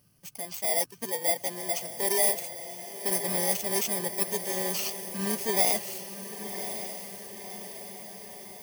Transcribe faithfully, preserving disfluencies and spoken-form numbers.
Cansada de celebrar también las victorias, pero como ya sabéis, en el deporte todo es muy fugaz.